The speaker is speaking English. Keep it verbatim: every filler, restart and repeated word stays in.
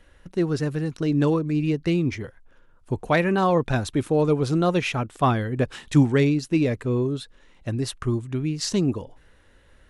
There was evidently no immediate danger, for quite an hour passed before there was another shot fired to raise the echoes, and this proved to be single.